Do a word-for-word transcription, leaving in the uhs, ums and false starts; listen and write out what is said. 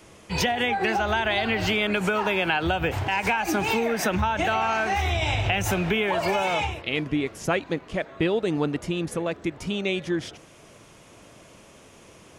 Energetic, there's a lot of energy in the building and I love it. I got some food, some hot dogs, and some beer as well. And the excitement kept building when the team selected teenagers